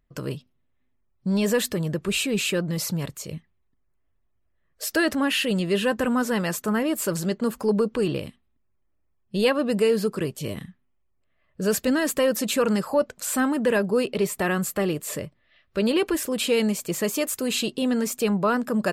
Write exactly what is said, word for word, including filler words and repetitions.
твой. Ни за что не допущу еще одной смерти. Стоит машине, визжа тормозами, остановиться, взметнув клубы пыли. Я выбегаю из укрытия. За спиной остается черный ход в самый дорогой ресторан столицы, по нелепой случайности соседствующий именно с тем банком,